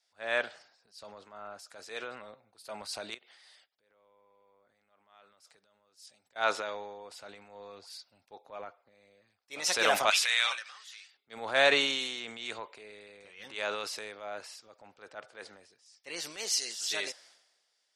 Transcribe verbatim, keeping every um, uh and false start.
mujer, somos más caseros, nos gustamos salir, pero en normal nos quedamos en casa o salimos un poco a la, eh, ¿Tienes hacer aquí un la paseo. Alemán, sí. Mi mujer y mi hijo que el día doce va, va a completar tres meses. ¿Tres meses? O sí. sea que...